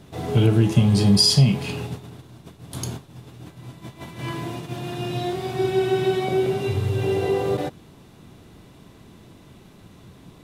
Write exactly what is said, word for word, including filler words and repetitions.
that everything's in sync.